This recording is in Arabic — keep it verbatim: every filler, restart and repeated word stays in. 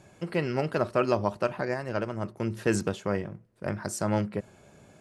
ممكن ممكن اختار، لو هختار حاجة يعني غالبا هتكون فيزبا شوية، فاهم؟ حاسها ممكن